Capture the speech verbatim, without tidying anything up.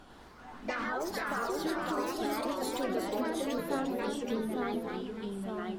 The house, the house, the house, the house, the house, the house, the house, the house,